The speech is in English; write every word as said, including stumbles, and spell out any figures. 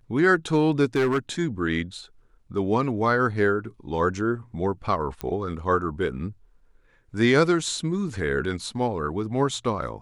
We are told that there were two breeds, the one wire-haired, larger, more powerful, and harder bitten, the other smooth-haired and smaller with more style.